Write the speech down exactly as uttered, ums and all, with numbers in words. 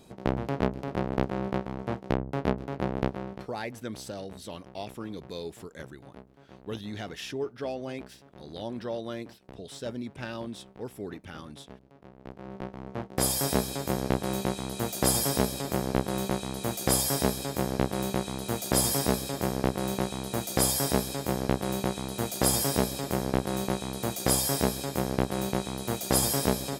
prides themselves on offering a bow for everyone. Whether you have a short draw length, a long draw length, pull seventy pounds or forty pounds.